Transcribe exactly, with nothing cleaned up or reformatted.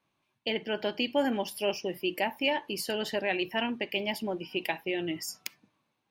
El prototipo demostró su eficacia y solo se realizaron pequeñas modificaciones.